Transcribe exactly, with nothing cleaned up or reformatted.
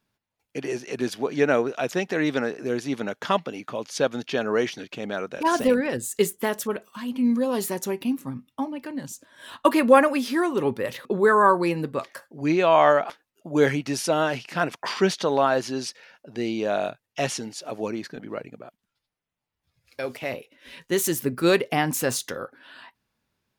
It is. It is what you know. I think there even a, there's even a company called Seventh Generation that came out of that. Yeah, same. There is. Is that's what I didn't realize. That's what it came from. Oh my goodness. Okay, why don't we hear a little bit? Where are we in the book? We are where he design. He kind of crystallizes the uh, essence of what he's going to be writing about. Okay, this is The Good Ancestor.